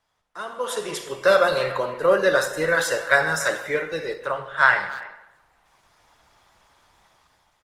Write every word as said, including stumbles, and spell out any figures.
Ambos se disputaban el control de las tierras cercanas al fiordo de Trondheim.